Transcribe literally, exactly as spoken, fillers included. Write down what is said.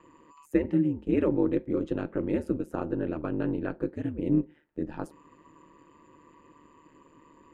සෙන්ට්‍රලින්කේ රොබෝඩෙප් යෝජනා ක්‍රමය සුබ සාධන ලබන්නන් ඉලක්ක කරමින් දෙදහස්